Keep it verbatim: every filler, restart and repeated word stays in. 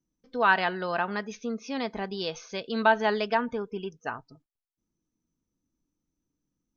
effettuare allora una distinzione tra di esse in base al legante utilizzato.